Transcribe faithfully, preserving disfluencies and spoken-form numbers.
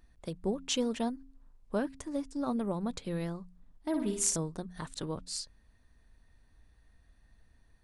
They bought children, worked a little on the raw material, and resold them afterwards.